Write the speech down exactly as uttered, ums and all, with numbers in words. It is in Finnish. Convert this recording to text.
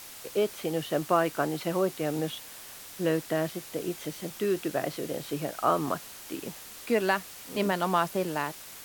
etsinyt sen paikan, niin se hoitaja myös löytää sitten itse sen tyytyväisyyden siihen ammattiin. Kyllä, nimenomaan sillä, että